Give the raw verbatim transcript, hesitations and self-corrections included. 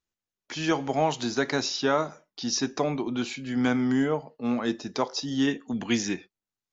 Plusieurs branches des acacias qui s'étendent au-dessus du même mur ont été tortillées ou brisées.